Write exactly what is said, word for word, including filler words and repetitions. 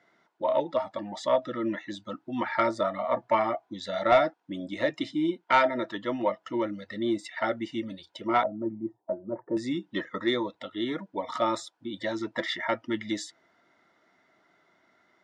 وأوضحت المصادر أن حزب الأمة حاز على أربع وزارات. من جهته أعلن تجمع القوى المدنية انسحابه من اجتماع المجلس المركزي للحرية والتغيير والخاص بإجازة ترشيحات مجلس